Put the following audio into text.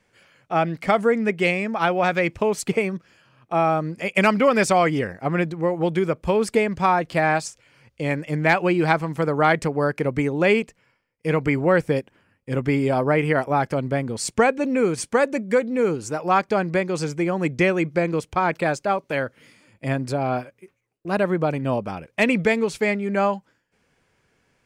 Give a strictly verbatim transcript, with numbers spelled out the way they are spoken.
um, covering the game. I will have a post game, um, and I'm doing this all year. I'm gonna we'll, we'll do the post game podcast, and and that way you have them for the ride to work. It'll be late. It'll be worth it. It'll be uh, right here at Locked On Bengals. Spread the news. Spread the good news that Locked On Bengals is the only daily Bengals podcast out there, and uh, let everybody know about it. Any Bengals fan you know,